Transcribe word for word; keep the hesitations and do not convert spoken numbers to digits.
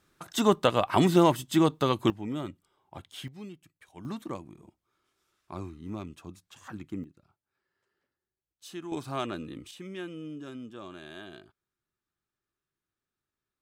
딱 찍었다가 아무 생각 없이 찍었다가 그걸 보면 아, 기분이 좀 별로더라고요. 아유, 이 마음 저도 잘 느낍니다. 칠오사일 님, 십몇 년 전에